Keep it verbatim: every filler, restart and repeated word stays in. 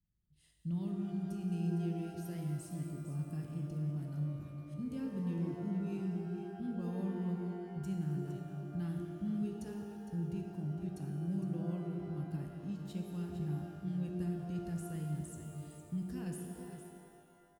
N'ọrụ ndị na-enyere sayensị ikuku aka ịdị mma na mba, ndị a gụnyere ụgbọelu, ngwa ọrụ dị n'ala, na nnweta ụdị kọmputa n'ụlọ ọrụ maka ichekwa na nnweta data sayensị. Nke a